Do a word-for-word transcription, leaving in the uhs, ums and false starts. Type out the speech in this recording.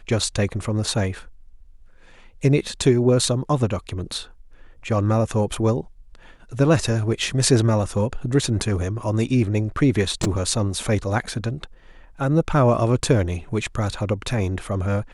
just taken from the safe. In it, too, were some other documents. John Mallathorpe's will, the letter which Missus Mallathorpe had written to him on the evening previous to her son's fatal accident, and the power of attorney which Pratt had obtained from her